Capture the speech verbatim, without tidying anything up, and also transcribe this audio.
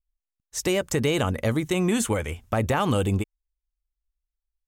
Stay up to date on everything newsworthy by downloading the